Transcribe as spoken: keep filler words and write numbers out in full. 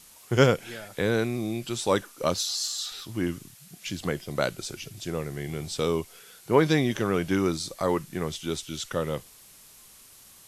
yeah. And just like us, we've she's made some bad decisions. You know what I mean? And so the only thing you can really do is I would, you know, suggest just kind of